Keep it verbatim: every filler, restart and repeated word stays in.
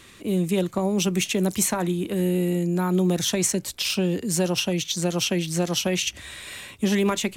wielką, żebyście napisali na numer sześćset trzy zero sześć zero sześć zero sześć. Jeżeli macie jakieś